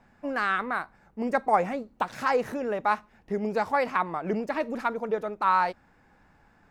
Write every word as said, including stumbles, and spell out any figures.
ห้องน้ำอ่ะมึงจะปล่อยให้ตะไคร่ขึ้นเลยปะถึงมึงจะค่อยทำอ่ะหรือมึงจะให้กูทำเป็นคนเดียวจนตาย